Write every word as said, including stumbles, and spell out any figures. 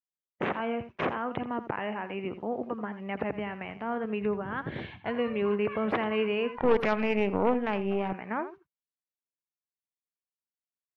စာရွက်စာအုပ်ထဲမှာပါတဲ့ဟာလေးတွေကိုဥပမာနဲ့ဖတ်ပြမယ်။တော့သမီးတို့ကအဲ့လိုမျိုးလေးပုံစံလေးတွေကိုအကြောင်းလေးတွေကိုလိုက်ရေးရမယ်နော်။